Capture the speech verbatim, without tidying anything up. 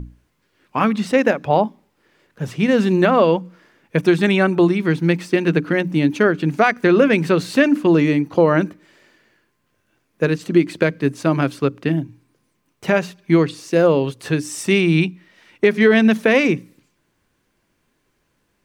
Why would you say that, Paul? Because he doesn't know if there's any unbelievers mixed into the Corinthian church. In fact, they're living so sinfully in Corinth that it's to be expected some have slipped in. Test yourselves to see if you're in the faith.